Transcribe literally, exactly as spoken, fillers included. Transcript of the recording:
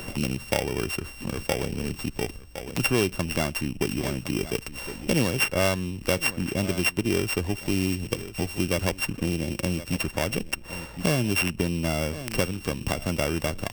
many followers or, or following many people. It just really comes down to what you want to do with it. Anyways, um, that's the end of this video, so hopefully hopefully that helps you in any future project. And this has been uh, Kevin from Python Diary dot com.